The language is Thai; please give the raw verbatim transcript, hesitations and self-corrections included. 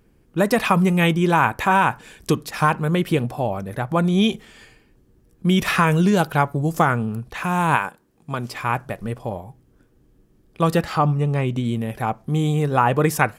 และจะทำยังไงดีล่ะถ้าจุดชาร์จมันไม่เพียงพอนะครับวันนี้มีทางเลือกครับคุณผู้ฟังถ้ามันชาร์จแบตไม่พอเราจะทำยังไงดีนะครับมีหลายบริษัท